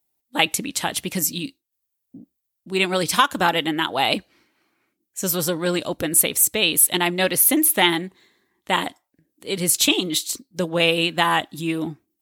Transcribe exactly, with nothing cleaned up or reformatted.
like to be touched because you we didn't really talk about it in that way. So this was a really open, safe space. And I've noticed since then that it has changed the way that you